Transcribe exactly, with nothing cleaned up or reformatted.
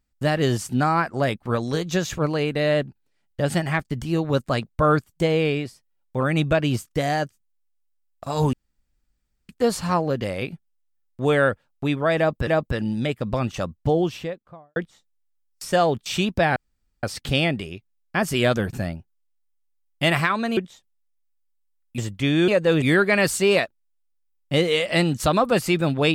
that is not like religious related, doesn't have to deal with like birthdays or anybody's death. Oh, this holiday where we write up it up and make a bunch of bullshit cards, sell cheap ass candy. That's the other thing. And how many do those? You're going to see it. And some of us even wait